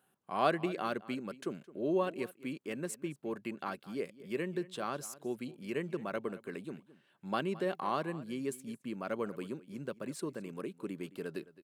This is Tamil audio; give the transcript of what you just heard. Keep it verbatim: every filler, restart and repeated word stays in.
ஆர்டிஆர்பி மற்றும் ஓஆர்எஃப்பி என்எஸ்பி போர்டின் ஆகிய இரண்டு சார்ஸ் கோவி இரண்டு மரபணுக்களையும் மனித ஆர்என்ஏஎஸ்ஈபி மரபணுவையும் இந்த பரிசோதனை முறை குறிவைக்கிறது.